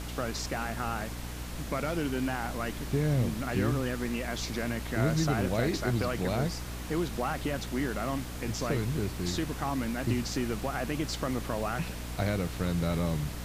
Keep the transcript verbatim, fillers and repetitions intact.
It's probably sky high. But other than that, like, Damn, I dude. don't really have any estrogenic uh, side effects. White? I it feel like black? it was it was black. Yeah, it's weird. I don't. It's, it's like so super common that dude see the black. I think it's from the prolactin. I had a friend that um